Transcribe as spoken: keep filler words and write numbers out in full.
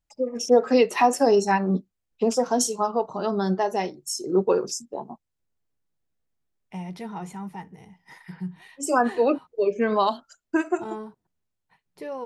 就是可以猜测一下，你平时很喜欢和朋友们待在一起，如果有时间呢？哎，正好相反呢。你喜欢独处是吗？嗯，